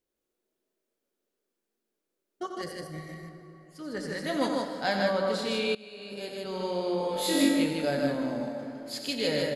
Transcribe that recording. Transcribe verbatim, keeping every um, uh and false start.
そうですね。そうですね。でも、あの、私、えっと、趣味っていうか、あの、好きで